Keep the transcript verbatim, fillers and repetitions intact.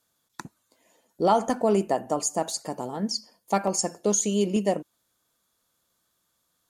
L'alta qualitat dels taps catalans fa que el sector sigui líder mundial.